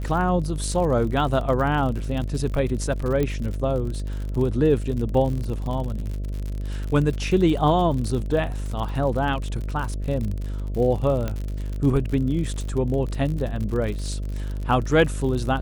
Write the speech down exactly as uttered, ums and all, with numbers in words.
Clouds of sorrow gather around the anticipated separation of those who had lived in the bonds of harmony. When the chilly arms of death are held out to clasp him or her who had been used to a more tender embrace, how dreadful is that